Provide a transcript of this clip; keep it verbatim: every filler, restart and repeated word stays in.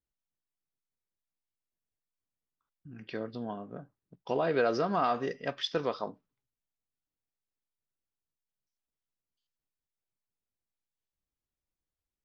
Hı, gördüm abi. Kolay biraz ama hadi yapıştır bakalım.